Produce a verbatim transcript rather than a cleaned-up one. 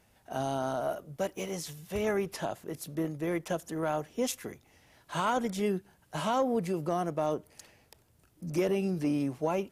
Uh, but it is very tough. It's been very tough throughout history. How did you, how would you have gone about getting the white